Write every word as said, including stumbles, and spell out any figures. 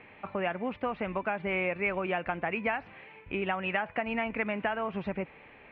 Bajo de arbustos, en bocas de riego y alcantarillas, y la unidad canina ha incrementado sus efectivos